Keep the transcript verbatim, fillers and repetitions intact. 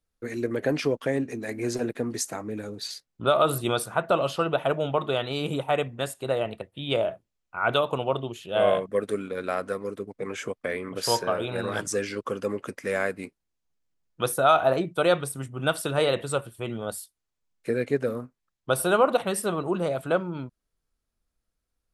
اللي ما كانش واقعي الاجهزه اللي كان بيستعملها بس. ده قصدي مثلا حتى الاشرار اللي بيحاربهم برضو، يعني ايه يحارب ناس كده؟ يعني كان في اعداء كانوا برضو مش اه، آه برضو ال- الاعداء برضو ما كانوش واقعيين، مش بس آه، يعني واحد واقعيين. زي الجوكر ده ممكن تلاقيه عادي. بس اه الاقيه بطريقه، بس مش بنفس الهيئه اللي بتظهر في الفيلم مثلا. كده كده اه. بس انا برضو احنا لسه بنقول هي افلام